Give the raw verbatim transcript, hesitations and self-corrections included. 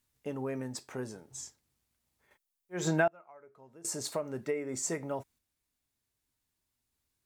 in women's prisons. Here's another article. This is from the Daily Signal.